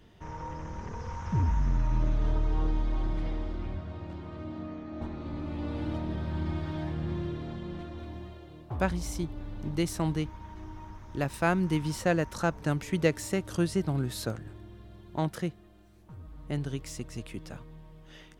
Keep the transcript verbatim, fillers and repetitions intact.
Par ici, descendez. La femme dévissa la trappe d'un puits d'accès creusé dans le sol. Entrez. Hendrik s'exécuta.